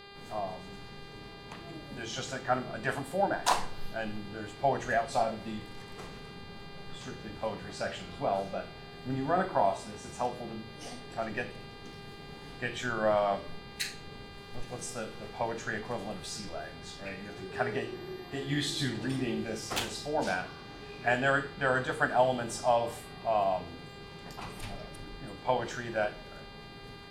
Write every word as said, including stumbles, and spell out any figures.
Um, there's just a kind of a different format here. And there's poetry outside of the strictly poetry section as well. But when you run across this, it's helpful to kind of get get your, uh, what's the, the poetry equivalent of sea legs, right? You have to kind of get get used to reading this this format. And there, there are different elements of um, you know, poetry that